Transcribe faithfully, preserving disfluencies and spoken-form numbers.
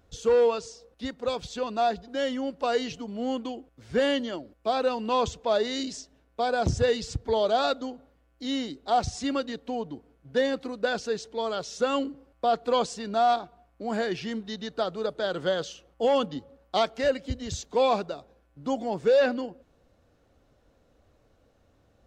pessoas, que profissionais de nenhum país do mundo venham para o nosso país para ser explorado e, acima de tudo, dentro dessa exploração, patrocinar um regime de ditadura perverso, onde aquele que discorda do governo